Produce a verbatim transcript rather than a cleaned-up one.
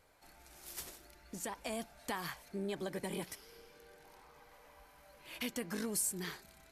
За это не благодарят. Это грустно.